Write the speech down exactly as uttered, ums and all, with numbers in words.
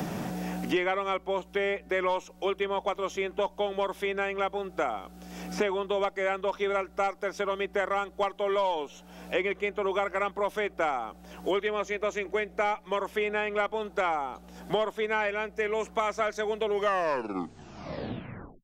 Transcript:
Llegaron al poste de los últimos cuatrocientos con Morfina en la punta. Segundo va quedando Gibraltar, tercero Mitterrand, cuarto Los. En el quinto lugar Gran Profeta. Último ciento cincuenta, Morfina en la punta. Morfina adelante, Los pasa al segundo lugar.